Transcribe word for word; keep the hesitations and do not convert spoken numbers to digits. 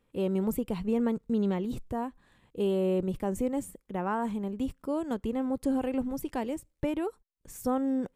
Eh, mi música es bien man- minimalista. Eh, mis canciones grabadas en el disco no tienen muchos arreglos musicales, pero son